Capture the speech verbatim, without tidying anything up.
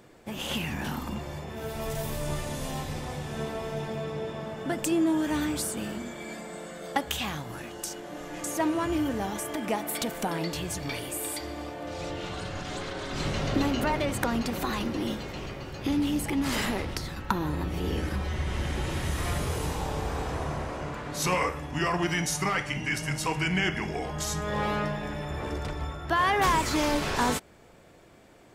A hero. But do you know what I see? A coward. Someone who lost the guts to find his race. My brother's going to find me, and he's gonna hurt all of you. Sir, we are within striking distance of the Nebulorks. Bye, Ratchet. I'll